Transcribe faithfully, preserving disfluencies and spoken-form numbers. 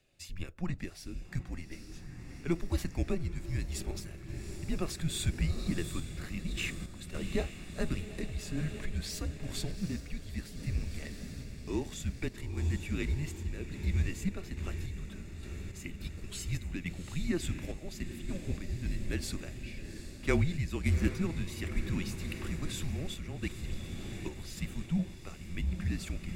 aussi bien pour les personnes que pour les bêtes. Alors pourquoi cette campagne est devenue indispensable? Eh bien parce que ce pays et la faune très riche, le Costa Rica, abrite à lui seul plus de cinq pour cent de la biodiversité mondiale. Or, ce patrimoine naturel inestimable est menacé par cette pratique douteuse. Celle qui consiste, vous l'avez compris, à se prendre en selfie en compagnie d'un animal sauvage. Car oui, les organisateurs de circuits touristiques prévoient souvent ce genre d'activité. Or, ces photos, par les manipulations